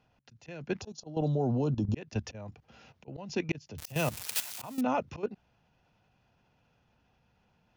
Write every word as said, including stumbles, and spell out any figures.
to temp. It takes a little more wood to get to temp, but once it gets to temp, I'm not putting